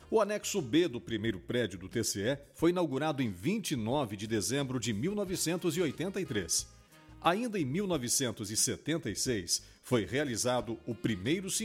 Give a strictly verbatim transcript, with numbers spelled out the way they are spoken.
O anexo B do primeiro prédio do T C E foi inaugurado em vinte e nove de dezembro de mil novecentos e oitenta e três. Ainda em mil novecentos e setenta e seis, foi realizado o primeiro